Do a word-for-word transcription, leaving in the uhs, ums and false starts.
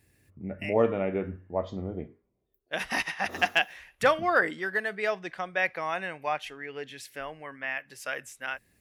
More than I did watching the movie. Don't worry, you're going to be able to come back on and watch a religious film where Matt decides not